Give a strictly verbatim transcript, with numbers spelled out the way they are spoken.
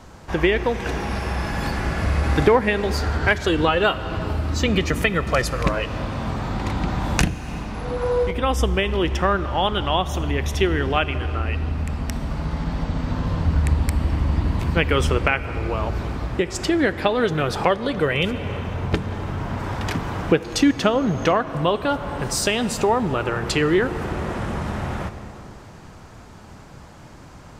The vehicle, the door handles actually light up, so you can get your finger placement right. You can also manually turn on and off some of the exterior lighting at night. That goes for the back one as well. The exterior color is known as Hartley Green, with two-tone dark mocha and sandstorm leather interior.